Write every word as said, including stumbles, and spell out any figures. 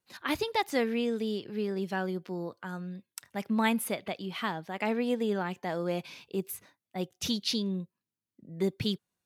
I think that's a really, really valuable um like mindset that you have. Like I really like that where it's like teaching the people